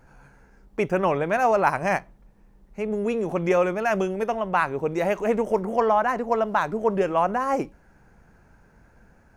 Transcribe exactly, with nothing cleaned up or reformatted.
ปิดถนนเลยไหมล่ะวันหลังอ่ะให้มึงวิ่งอยู่คนเดียวเลยไหมล่ะมึงไม่ต้องลำบากอยู่คนเดียวให้ให้ทุกคนทุกคนรอได้ทุกคนลำบากทุกคนเดือดร้อนได้